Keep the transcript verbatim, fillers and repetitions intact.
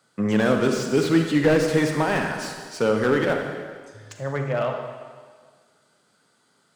You know, this, this week you guys taste my ass. So here we go. Here we go.